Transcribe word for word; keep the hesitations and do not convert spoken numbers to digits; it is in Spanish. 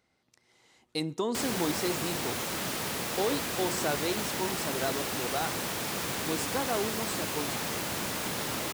Entonces Moisés dijo: Hoy os habéis consagrado a Jehová, pues cada uno se ha consagrado.